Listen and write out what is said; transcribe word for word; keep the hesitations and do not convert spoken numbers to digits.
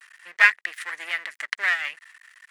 Be back before the end of the play.